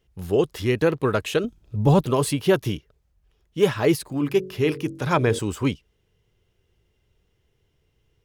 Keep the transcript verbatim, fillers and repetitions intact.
वो theatre production बहुत नौसिखिया थी। ये हाई स्कूल के खेल की तरह महसूस हुई।